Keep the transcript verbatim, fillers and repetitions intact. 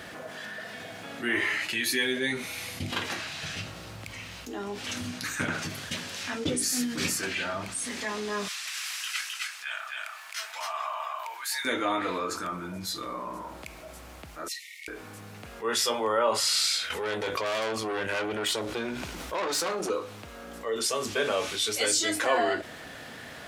Bree, can you see anything? No. I'm just please, gonna please sit down. Sit down now. Yeah, yeah. Wow. We see that gondola's coming, so that's it. We're somewhere else. We're in the clouds. We're in heaven or something. Oh, the sun's up. Or the sun's been up. It's just that it's, it's been covered.